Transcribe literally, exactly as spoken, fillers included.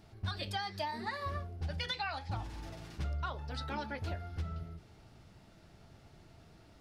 Okay, dun, dun. Let's get the garlic salt. Oh, there's a garlic right there.